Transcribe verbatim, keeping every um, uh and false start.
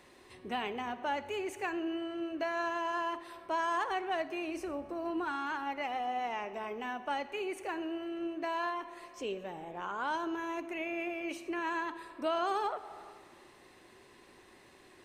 Ganpati स्कंद Parvati सुकुमार Ganpati स्कंद Shiv Ram Krishna गो